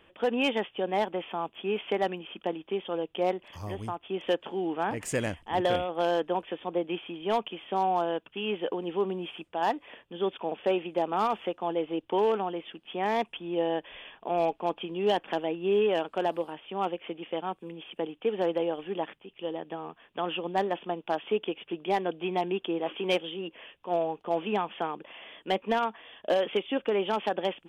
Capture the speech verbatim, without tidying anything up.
premier gestionnaire des sentiers, c'est la municipalité sur laquelle ah, le oui. sentier se trouve. Hein? Excellent. Alors, okay. euh, donc, ce sont des décisions qui sont euh, prises au niveau municipal. Nous autres, ce qu'on fait, évidemment, c'est qu'on les épaule, on les soutient, puis euh, on continue à travailler en collaboration avec ces différentes municipalités. Vous avez d'ailleurs vu l'article là dans, dans le journal la semaine passée qui explique bien notre dynamique et la synergie qu'on, qu'on vit ensemble. Maintenant, euh, c'est sûr que les gens s'adressent